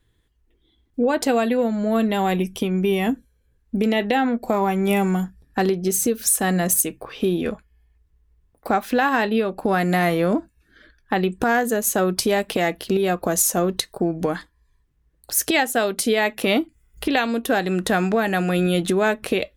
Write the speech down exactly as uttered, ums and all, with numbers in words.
Wote waliomuona walikimbia, binadamu kwa wanyama. Alijisifu sana siku hiyo. Kwa furaha aliyokuwa nayo, alipaza sauti yake akilia kwa sauti kubwa. Kusikia sauti yake, kila mtu alimtambua na mwenyeji wake